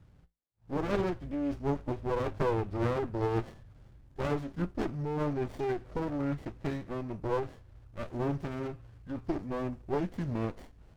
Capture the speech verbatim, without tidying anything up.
what I like to do is work with what I call a dry brush. Guys, if you're putting more than, say, a quarter inch of paint on the brush at one time, you're putting on way too much.